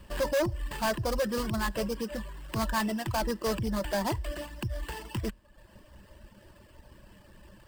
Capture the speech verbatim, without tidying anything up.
तो खासतौर पर जरूर बना के देखिए, क्योंकि खाने में काफी प्रोटीन होता है।